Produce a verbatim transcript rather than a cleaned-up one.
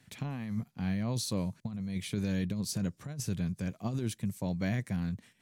time, I also want to make sure that I don't set a precedent that others can fall back on